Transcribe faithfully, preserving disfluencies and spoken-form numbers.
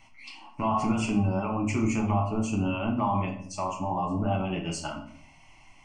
Ratifə sürümləri, on iki ölkənin ratifə sürümlərinə davam etdi, çalışmalar lazımdır, əməl edəsən.